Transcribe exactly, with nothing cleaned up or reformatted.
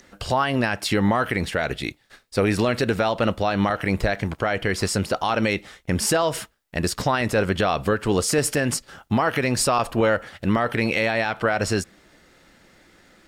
applying that to your marketing strategy. So he's learned to develop and apply marketing tech and proprietary systems to automate himself and his clients out of a job. Virtual assistants, marketing software, and marketing A I apparatuses.